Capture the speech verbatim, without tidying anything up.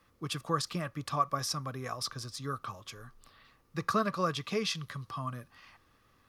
which of course can't be taught by somebody else because it's your culture. The clinical education component,